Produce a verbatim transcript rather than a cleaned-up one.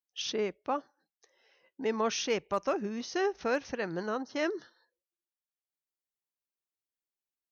Skjepa. Vi må skjepa ta huset før fremmen han kjem.